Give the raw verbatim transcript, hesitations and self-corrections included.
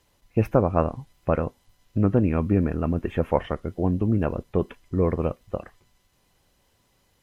Aquesta vegada, però, no tenia òbviament la mateixa força que quan dominava tot l'Ordre d'Or.